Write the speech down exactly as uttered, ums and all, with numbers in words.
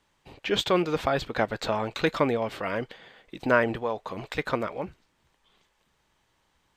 just under the Facebook avatar and click on the iframe. It's named Welcome. Click on that one.